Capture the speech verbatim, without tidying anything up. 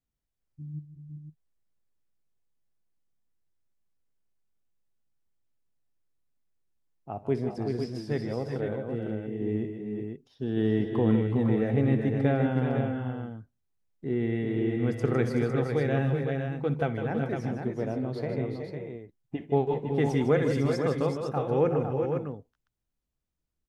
Ah, pues entonces sería otra, eh, que con ingeniería genética eh, nuestros residuos no fueran, fueran contaminantes, sino que fueran, no sé, tipo, que sí, bueno, hicimos nosotros abono, abono.